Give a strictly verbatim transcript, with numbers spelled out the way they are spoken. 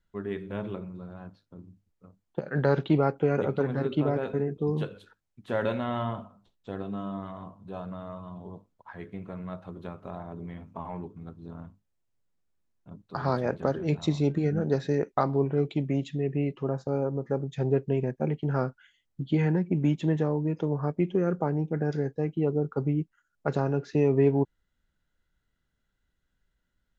बड़े डर लग रहा है आजकल तो। यार डर की बात तो यार, एक तो अगर मुझे डर की लगता बात करें तो। है च, च- चढ़ना चढ़ना जाना, वो हाइकिंग करना, थक जाता है आदमी, पाँव दुखने लग जाए। अब तो वो हाँ यार, पर झंझट है एक चीज ये भी है ना, क्या। जैसे आप बोल रहे हो कि बीच में भी थोड़ा सा मतलब झंझट नहीं रहता, लेकिन हाँ ये है ना कि बीच में जाओगे तो वहां भी तो यार पानी का डर रहता है कि अगर कभी अचानक से वेव